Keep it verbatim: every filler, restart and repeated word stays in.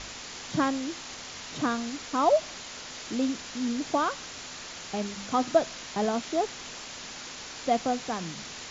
Chan Chang How, Linn In Hua, and Cuthbert Aloysius Shepherdson.